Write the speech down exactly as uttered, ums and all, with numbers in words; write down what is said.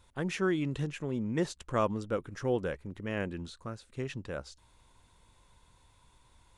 I'm sure he intentionally missed problems about control deck and command in his classification test.